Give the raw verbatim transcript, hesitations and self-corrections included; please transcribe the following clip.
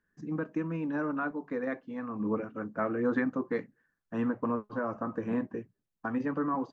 invertir mi dinero en algo que dé aquí en Honduras rentable. Yo siento que a mí me conoce bastante gente. A mí siempre me ha gustado